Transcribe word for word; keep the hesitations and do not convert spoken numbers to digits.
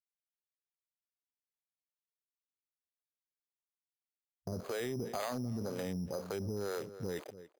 I played, I don't remember the name, I played the, like,